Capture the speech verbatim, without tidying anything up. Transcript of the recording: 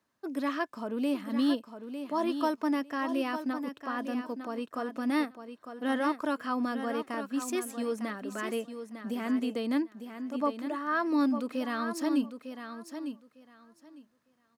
ग्राहकहरूले हामी परिकल्पनाकारले आफ्ना उत्पादनको परिकल्पना र रखरखाउमा गरेका विशेष योजनाहरूबारे ध्यान दिँदैनन् तब पुरा मन दुखेर आउँछ नि।